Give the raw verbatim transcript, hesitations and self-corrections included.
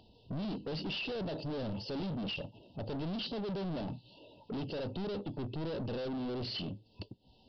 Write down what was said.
Ні, ось іще одна книга, солідніша, академічне видання «Література і культура Древньої Русі».